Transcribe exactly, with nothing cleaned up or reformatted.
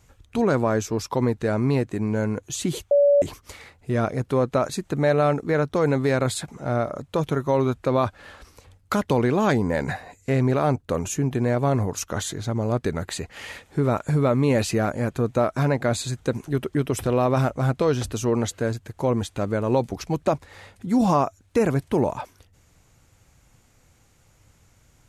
tulevaisuuskomitean mietinnön sihteeri. Ja, ja tuota, sitten meillä on vielä toinen vieras, äh, tohtorikoulutettava katolilainen Emil Anton, syntinen ja vanhurskas ja sama latinaksi. Hyvä, hyvä mies ja, ja tuota, hänen kanssa sitten jut, jutustellaan vähän, vähän toisesta suunnasta ja sitten kolmistaan vielä lopuksi. Mutta Juha, tervetuloa.